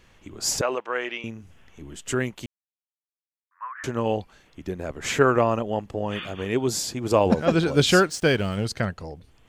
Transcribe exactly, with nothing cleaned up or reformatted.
He was celebrating. He was drinking. Emotional. He didn't have a shirt on at one point. I mean, it was he was all over no, the, the place. The shirt stayed on. It was kind of cold.